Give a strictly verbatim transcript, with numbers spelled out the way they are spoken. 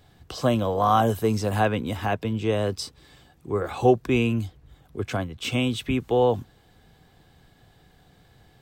playing a lot of things that haven't yet happened yet. We're hoping. We're trying to change people.